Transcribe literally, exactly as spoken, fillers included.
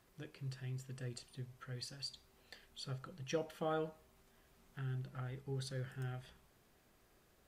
that contains the data to be processed. So I've got the job file, and I also have